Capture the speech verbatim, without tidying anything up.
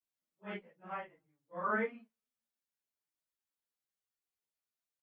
wake at night and you worry,